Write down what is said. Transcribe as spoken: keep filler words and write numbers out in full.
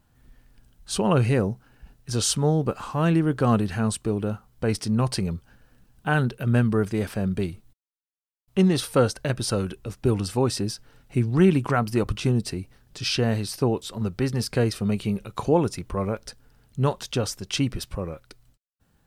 Swallow Hill is a small but highly regarded house builder based in Nottingham and a member of the F M B. In this first episode of Builders Voices, he really grabs the opportunity to share his thoughts on the business case for making a quality product, not just the cheapest product.